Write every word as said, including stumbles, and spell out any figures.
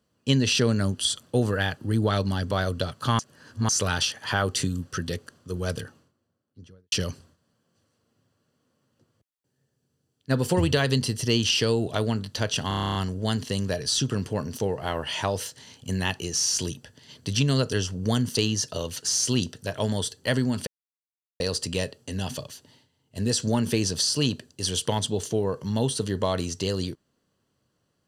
in the show notes over at rewildmybio.com slash how to predict the weather. Enjoy the show. Now, before we dive into today's show, I wanted to touch on one thing that is super important for our health, and that is sleep. Did you know that there's one phase of sleep that almost everyone fails to get enough of? And this one phase of sleep is responsible for most of your body's daily